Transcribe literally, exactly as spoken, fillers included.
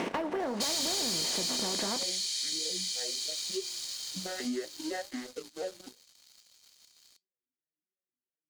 I will, right away, said Snowdrop.